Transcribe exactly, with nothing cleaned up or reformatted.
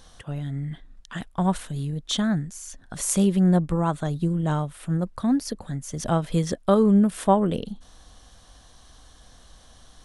Doyen, I offer you a chance of saving the brother you love from the consequences of his own folly.